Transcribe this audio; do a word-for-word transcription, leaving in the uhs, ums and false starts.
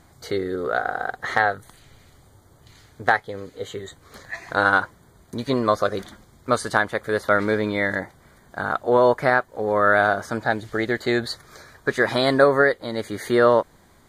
to uh, have vacuum issues. Uh, you can most likely, most of the time, check for this by removing your uh, oil cap or uh, sometimes breather tubes. Put your hand over it, and if you feel